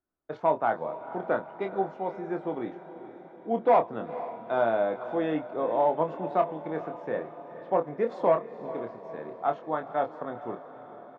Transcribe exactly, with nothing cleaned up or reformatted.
Mas falta agora. Portanto, o que é que eu vos posso dizer sobre isto? O Tottenham, ah, que foi aí... Oh, vamos começar pelo cabeça de série. O Sporting teve sorte no cabeça de série. Acho que o Eintracht de Frankfurt